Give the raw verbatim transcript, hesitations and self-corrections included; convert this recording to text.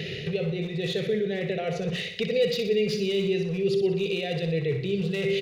भी आप देख लीजिए, शेफील्ड यूनाइटेड, आर्सेनल, कितनी अच्छी विनिंग्स की है ये व्यू स्पोर्ट की एआई जनरेटेड टीम्स ने।